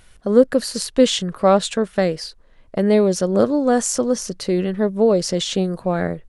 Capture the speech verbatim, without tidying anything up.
A look of suspicion crossed her face, and there was a little less solicitude in her voice as she inquired,